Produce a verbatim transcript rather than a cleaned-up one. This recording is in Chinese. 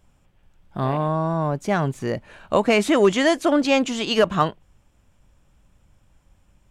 哦，这样子 ，OK， 所以我觉得中间就是一个旁。